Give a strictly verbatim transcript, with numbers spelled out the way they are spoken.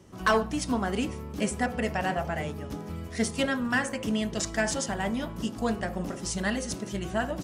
Autismo Madrid está preparada para ello. Gestiona más de quinientos casos al año y cuenta con profesionales especializados